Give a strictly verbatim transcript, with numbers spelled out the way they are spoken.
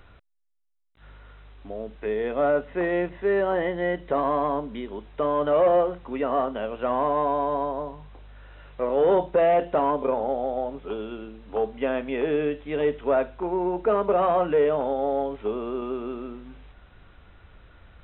Mon père a fait faire un étang, biroute en or, couille en argent. Ropette en bronze, vaut bien mieux tirer trois coups qu'en branler onze.